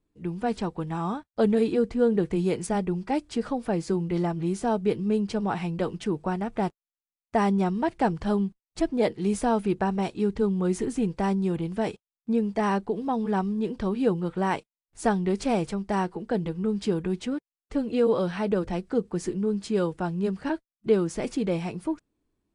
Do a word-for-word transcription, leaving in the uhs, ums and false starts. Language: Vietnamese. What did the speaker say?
đúng vai trò của nó, ở nơi yêu thương được thể hiện ra đúng cách chứ không phải dùng để làm lý do biện minh cho mọi hành động chủ quan áp đặt. Ta nhắm mắt cảm thông, chấp nhận lý do vì ba mẹ yêu thương mới giữ gìn ta nhiều đến vậy, nhưng ta cũng mong lắm những thấu hiểu ngược lại, rằng đứa trẻ trong ta cũng cần được nuông chiều đôi chút. Thương yêu ở hai đầu thái cực của sự nuông chiều và nghiêm khắc đều sẽ chỉ đầy hạnh phúc.